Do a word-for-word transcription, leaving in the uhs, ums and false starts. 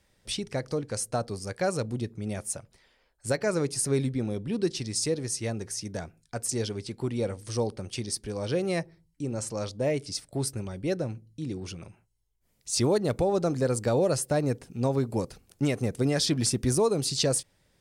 сообщит, как только статус заказа будет меняться. Заказывайте свои любимые блюда через сервис Яндекс.Еда. Отслеживайте курьеров в желтом через приложение и наслаждайтесь вкусным обедом или ужином. Сегодня поводом для разговора станет Новый год. Нет-нет, вы не ошиблись эпизодом, сейчас